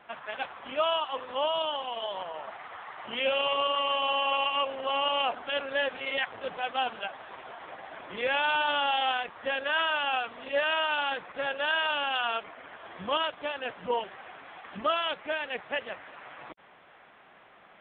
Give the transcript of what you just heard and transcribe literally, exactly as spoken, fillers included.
يا الله يا الله ما الذي يحدث أمامنا؟ يا سلام يا سلام، ما كانت جول، ما كانت هدف.